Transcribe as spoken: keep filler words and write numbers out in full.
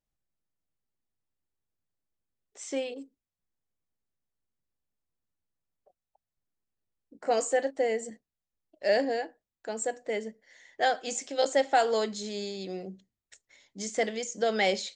Sim, com certeza. Aham, com certeza. Não, isso que você falou de, de serviço doméstico.